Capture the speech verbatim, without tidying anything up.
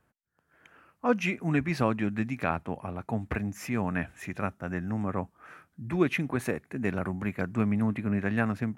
Oggi un episodio dedicato alla comprensione. Si tratta del numero duecentocinquantasette della rubrica due minuti con italiano semplice